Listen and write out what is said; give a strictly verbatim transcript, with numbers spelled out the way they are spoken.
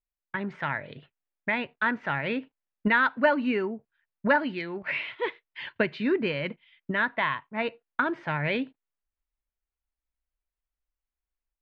I'm sorry, right? I'm sorry. Not, well, you, well, you, but you did, not that, right? I'm sorry.